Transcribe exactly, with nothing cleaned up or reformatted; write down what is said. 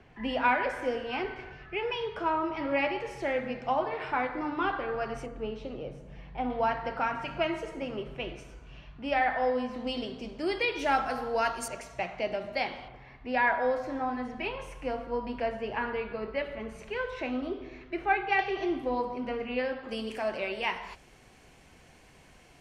They are resilient, remain calm, and ready to serve with all their heart no matter what the situation is and what the consequences they may face. They are always willing to do their job as what is expected of them. They are also known as being skillful because they undergo different skill training before getting involved in the real clinical area.